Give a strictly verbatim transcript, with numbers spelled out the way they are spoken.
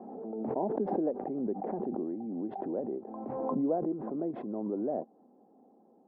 After selecting the category you wish to edit, you add information on the left.